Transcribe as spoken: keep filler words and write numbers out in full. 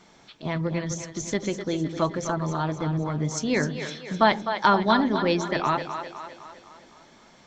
And we're going to specifically focus on a lot of them more this year. But uh, one of the ways that op